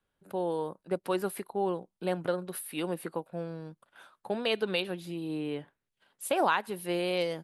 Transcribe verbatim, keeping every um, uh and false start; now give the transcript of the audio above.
Pô, depois eu fico lembrando do filme, fico com, com medo mesmo de, sei lá, de ver.